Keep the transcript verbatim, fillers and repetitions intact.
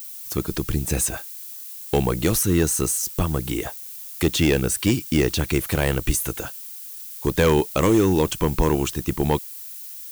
като принцеса. Омагьоса я с спа магия. Качи я на ски и я чакай в края на пистата. Хотел Роял Лодж Пампорово ще ти помогне